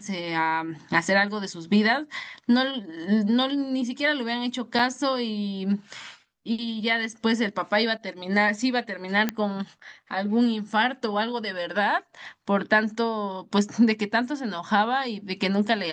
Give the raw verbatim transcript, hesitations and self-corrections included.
a, a hacer algo de sus vidas, no, no ni siquiera le hubieran hecho caso y, y ya después el papá iba a terminar, sí iba a terminar con algún infarto o algo de verdad, por tanto, pues de que tanto se enojaba y de que nunca le